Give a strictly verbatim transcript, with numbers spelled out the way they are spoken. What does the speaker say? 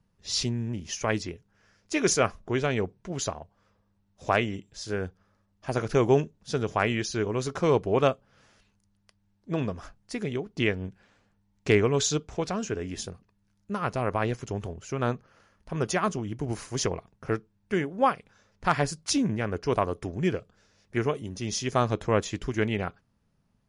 心理衰竭。这个事啊，国际上有不少怀疑是哈萨克特工，甚至怀疑是俄罗斯克格勃的弄的嘛，这个有点给俄罗斯泼脏水的意思了。纳扎尔巴耶夫总统虽然他们的家族一步步腐朽了，可是对外他还是尽量的做到了独立的，比如说引进西方和土耳其突厥力量，